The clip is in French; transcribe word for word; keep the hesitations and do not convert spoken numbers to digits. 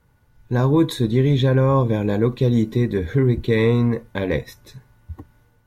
La route se dirige alors vers la localité de Hurricane à l'est.